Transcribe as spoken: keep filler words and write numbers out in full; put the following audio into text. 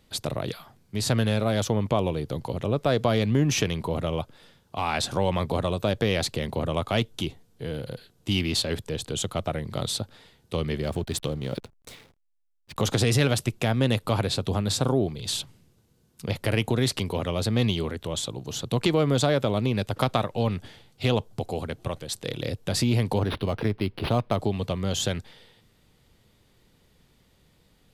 sitä rajaa. Missä menee raja Suomen Palloliiton kohdalla tai Bayern Münchenin kohdalla, A S Rooman kohdalla tai P S G:n kohdalla, kaikki ö, tiiviissä yhteistyössä Qatarin kanssa toimivia futistoimijoita. Koska se ei selvästikään mene kahdessa tuhannessa ruumiissa. Ehkä Riku Riskin kohdalla se meni juuri tuossa luvussa. Toki voi myös ajatella niin, että Qatar on helppo kohde protesteille, että siihen kohdistuva kritiikki saattaa kummuta myös sen